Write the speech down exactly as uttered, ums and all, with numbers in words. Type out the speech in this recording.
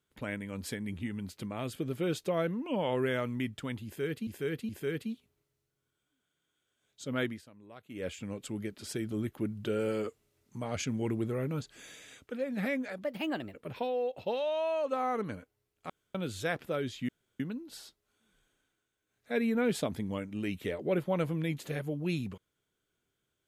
planning on sending humans to Mars for the first time oh, around mid twenty thirty, thirty, thirty. So maybe some lucky astronauts will get to see the liquid uh, Martian water with their own eyes. But then hang, but hang on a minute. But hold, hold on a minute. I'm going to zap those humans. How do you know something won't leak out? What if one of them needs to have a wee